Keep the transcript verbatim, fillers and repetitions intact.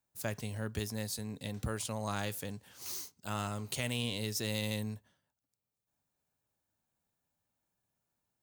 affecting her business and, and personal life. And um, Kenny is in